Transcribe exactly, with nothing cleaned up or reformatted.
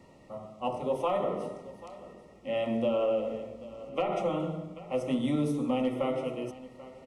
optical fibers. And uh, Vectron has been used to manufacture this